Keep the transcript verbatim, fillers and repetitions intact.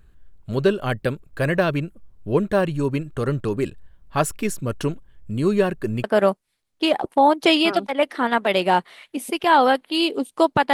முதல் ஆட்டம் கனடாவின் ஒன்டாரியோவின் டொரன்டோவில் ஹஸ்கிஸ் மற்றும் நியூயார்க் நிக் करो कि फोन चाहिए तो पहले खाना पड़ेगा। इससे क्या होगा कि उसको पता